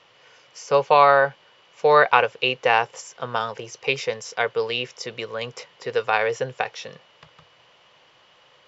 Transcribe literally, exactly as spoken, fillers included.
So far, four out of eight deaths among these patients are believed to be linked to the virus infection.